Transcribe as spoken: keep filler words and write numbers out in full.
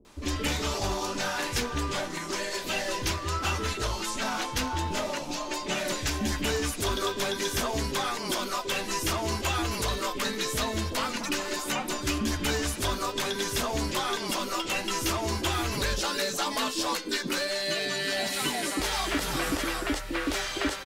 We go all night when we ready, and we don't stop, no way. The place turn up when the sound bang, turn up when the sound bang, turn up when the sound bang. The place turn up when the sound bang, turn up when the sound bang. Nation is a mash up the place.